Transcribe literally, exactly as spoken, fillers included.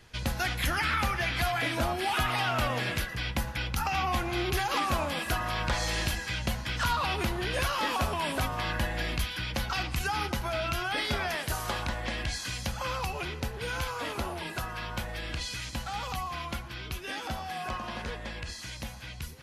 The crowd are going wild! Oh no! Oh no! I don't believe it! Oh no! Oh no!